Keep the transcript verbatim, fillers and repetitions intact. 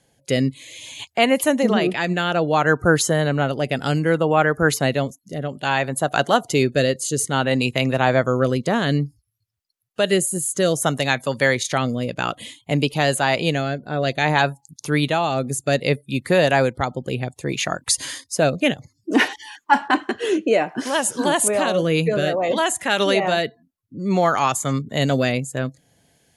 And, and it's something mm-hmm. like, I'm not a water person. I'm not like an under the water person. I don't, I don't dive and stuff. I'd love to, but it's just not anything that I've ever really done. But this is still something I feel very strongly about. And because I, you know, I, I like, I have three dogs, but if you could, I would probably have three sharks. So, you know, yeah, less, less cuddly, but less cuddly, yeah. but more awesome in a way. So.